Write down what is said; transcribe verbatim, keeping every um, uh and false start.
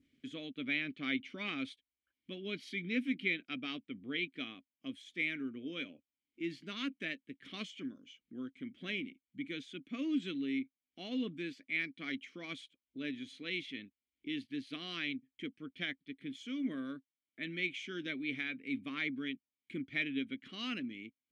result of antitrust. But what's significant about the breakup of Standard Oil is not that the customers were complaining, because supposedly all of this antitrust legislation is designed to protect the consumer and make sure that we have a vibrant, competitive economy.